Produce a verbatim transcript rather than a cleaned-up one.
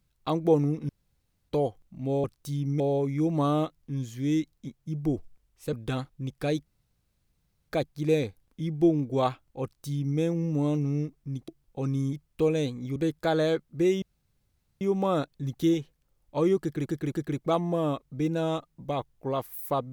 Angbonu ntɔ mɔti mɔyoma nzue igbo sɛbda nikai kakilɛ igbo ngwa ɔti mɛnwanu ɔni tɔlɛ yobekalɛ beyoma like ɔyɔ kekelekpe kpama bena baklafa.